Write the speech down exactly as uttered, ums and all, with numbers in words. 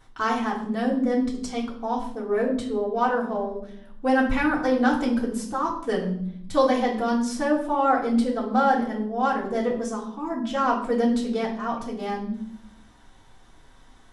I have known them to take off the road to a waterhole when apparently nothing could stop them, till they had gone so far into the mud and water that it was a hard job for them to get out again.